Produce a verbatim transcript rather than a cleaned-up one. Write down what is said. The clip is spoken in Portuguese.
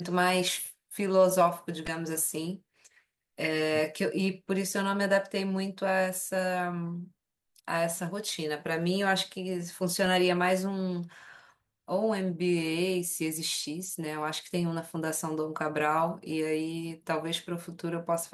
mais filosófico, digamos assim, é, que eu- e por isso eu não me adaptei muito a essa, a essa rotina. Para mim, eu acho que funcionaria mais um ou um M B A, se existisse, né? Eu acho que tem um na Fundação Dom Cabral, e aí talvez para o futuro eu possa